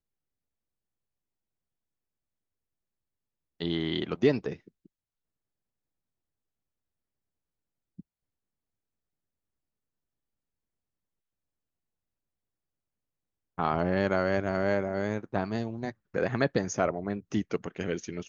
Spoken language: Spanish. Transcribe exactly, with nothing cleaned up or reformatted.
Y los dientes. A ver, a ver, a ver, a ver, dame una, déjame pensar un momentito, porque a ver si no es